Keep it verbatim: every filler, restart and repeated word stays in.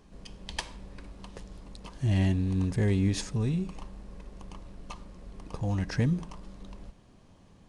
And very usefully, corner trim.